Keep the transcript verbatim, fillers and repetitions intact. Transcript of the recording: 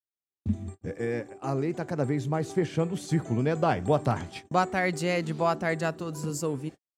É, a lei está cada vez mais fechando o círculo, né, Dai? Boa tarde. Boa tarde, Ed. Boa tarde a todos os ouvintes.